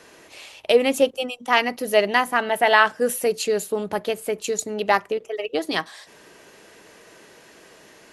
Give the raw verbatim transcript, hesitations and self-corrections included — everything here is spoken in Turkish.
Evine çektiğin internet üzerinden sen mesela hız seçiyorsun, paket seçiyorsun gibi aktivitelere gidiyorsun ya